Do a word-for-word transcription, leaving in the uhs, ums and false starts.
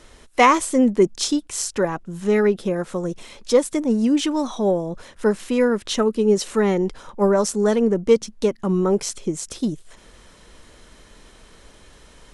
Fasten the cheek strap very carefully, just in the usual hole, for fear of choking his friend or else letting the bit get amongst his teeth.